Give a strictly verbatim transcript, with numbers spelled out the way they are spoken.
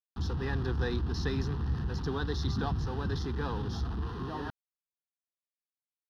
at the end of the, the season as to whether she stops or whether she goes.